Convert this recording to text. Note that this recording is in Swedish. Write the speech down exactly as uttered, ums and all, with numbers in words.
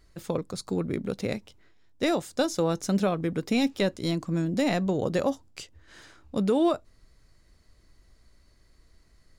folk- och skolbibliotek. Det är ofta så att centralbiblioteket i en kommun, det är både och. Och då